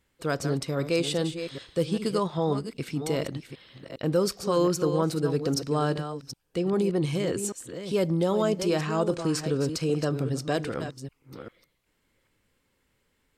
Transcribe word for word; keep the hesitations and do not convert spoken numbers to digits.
threats and interrogation, that he could go home if he did. And those clothes, the ones with the victim's blood, they weren't even his. He had no idea how the police could have obtained them from his bedroom.